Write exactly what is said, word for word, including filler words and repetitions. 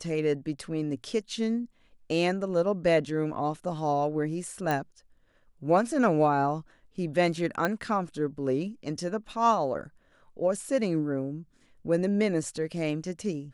rotated between the kitchen and the little bedroom off the hall where he slept. Once in a while, he ventured uncomfortably into the parlor or sitting room when the minister came to tea.